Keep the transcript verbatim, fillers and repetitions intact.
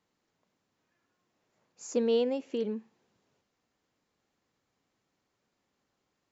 семейный фильм